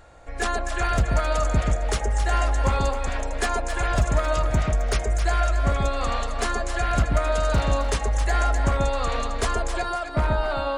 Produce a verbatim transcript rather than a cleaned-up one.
Stop, drop, roll. Stop, roll. Stop, drop, roll. Stop, roll. Stop, drop, roll. Stop, roll. Stop, drop, roll.